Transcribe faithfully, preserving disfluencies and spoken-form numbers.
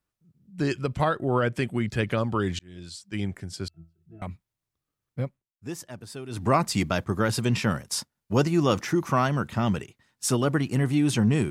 the the part where I think we take umbrage is the inconsistency. Yeah. Yep. This episode is brought to you by Progressive Insurance. Whether you love true crime or comedy, celebrity interviews or news,